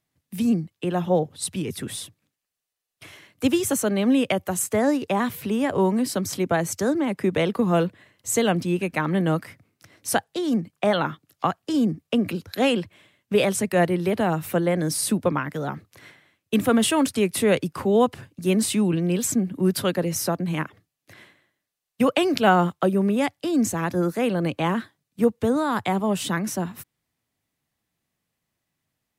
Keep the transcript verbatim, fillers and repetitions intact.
vin eller hård spiritus. Det viser sig nemlig, at der stadig er flere unge, som slipper afsted med at købe alkohol, selvom de ikke er gamle nok. Så en alder og en enkelt regel vil altså gøre det lettere for landets supermarkeder. Informationsdirektør i Coop, Jens Juel Nielsen, udtrykker det sådan her. Jo enklere og jo mere ensartede reglerne er, jo bedre er vores chancer